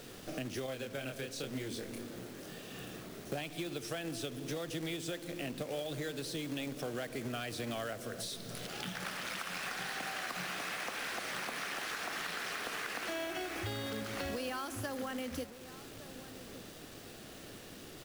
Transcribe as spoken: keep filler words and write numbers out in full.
enjoy the benefits of music. Thank you, the Friends of Georgia Music, and to all here this evening for recognizing our efforts. We also wanted to